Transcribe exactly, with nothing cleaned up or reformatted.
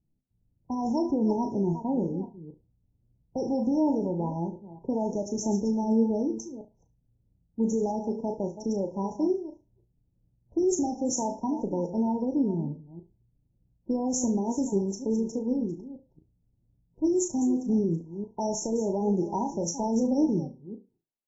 I hope you're not in a hurry. It will be a little while. Could I get you something while you wait? Would you like a cup of tea or coffee? Please make yourself comfortable in our waiting room. Here are some magazines for you to read. Please come with me. I'll show you around the office while you're waiting.